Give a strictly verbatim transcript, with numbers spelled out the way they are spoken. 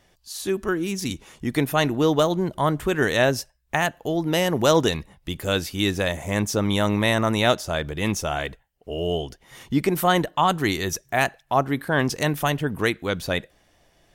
Super easy. You can find Will Weldon on Twitter as at Old Man Weldon, because he is a handsome young man on the outside, but inside, old. You can find Audrey as at Audrey Kearns and find her great website